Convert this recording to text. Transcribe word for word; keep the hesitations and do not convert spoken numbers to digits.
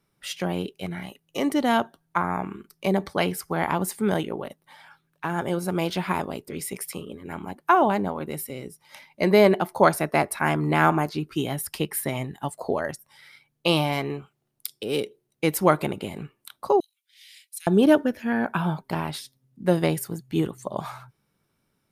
straight, and I ended up um, in a place where I was familiar with. Um, it was a major highway, three sixteen. And I'm like, oh, I know where this is. And then, of course, at that time, now my G P S kicks in, of course, and it it's working again. Cool. So I meet up with her. Oh, gosh, the vase was beautiful.